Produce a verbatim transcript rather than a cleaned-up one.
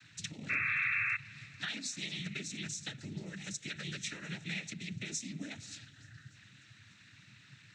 I'm stating the busiest that the Lord has given the children of man to be busy with.